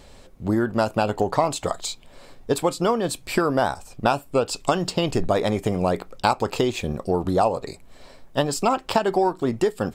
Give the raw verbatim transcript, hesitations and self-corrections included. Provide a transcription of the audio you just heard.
weird mathematical constructs. It's what's known as pure math, math that's untainted by anything like application or reality. And it's not categorically different